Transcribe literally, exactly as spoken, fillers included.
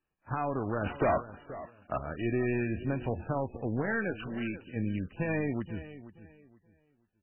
how to rest up. Uh, it is Mental Health Awareness Week in the U K, which is